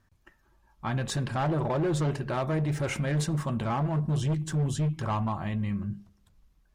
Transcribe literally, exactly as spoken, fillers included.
Eine zentrale Rolle sollte dabei die Verschmelzung von Drama und Musik zu Musikdrama einnehmen.